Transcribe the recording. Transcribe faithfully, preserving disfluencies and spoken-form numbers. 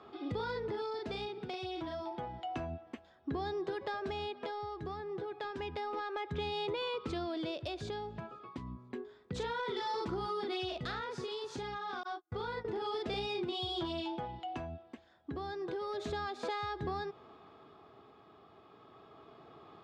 বন্ধুদের পেল। বন্ধু টমেটো, বন্ধু টমেটো আমার ট্রেনে চলে এসো। চলো ঘুরে আসি সব বন্ধুদের নিয়ে। বন্ধু শসা,